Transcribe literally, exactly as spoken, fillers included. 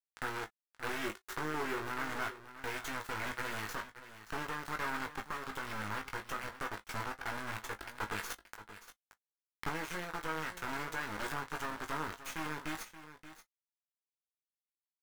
저희 수호 연합이나 베이징에서 일베이에서 종전사령원의 국방부장이 명을 결정했다고 중국 반응일체가 보도했습니다. 김일수일 부장의 전용자인 유상수 전 부장은 취임 뒤